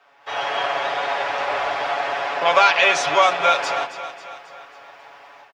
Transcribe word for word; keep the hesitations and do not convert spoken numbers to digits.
Well, that is one that